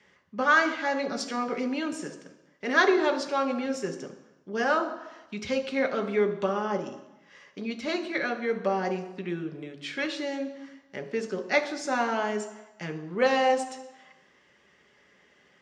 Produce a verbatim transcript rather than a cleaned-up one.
By having a stronger immune system. And how do you have a strong immune system? Well, you take care of your body. And you take care of your body through nutrition and physical exercise and rest